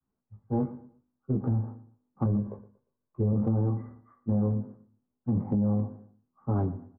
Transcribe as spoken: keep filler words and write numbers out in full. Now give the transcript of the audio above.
Rhywbeth, rhywbeth, paent, dioddef, mewn, angheuol, rhai.